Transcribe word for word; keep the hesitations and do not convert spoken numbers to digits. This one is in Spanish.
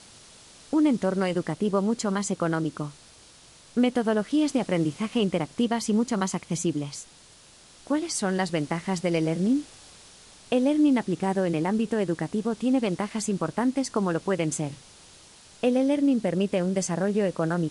Un entorno educativo mucho más económico. Metodologías de aprendizaje interactivas y mucho más accesibles. ¿Cuáles son las ventajas del e-learning? El e-learning aplicado en el ámbito educativo tiene ventajas importantes como lo pueden ser. El e-learning permite un desarrollo económico